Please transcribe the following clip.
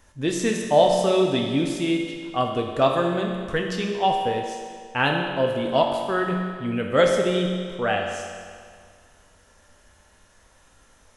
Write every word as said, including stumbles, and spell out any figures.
This is also the usage of the Government Printing Office and of the Oxford University Press.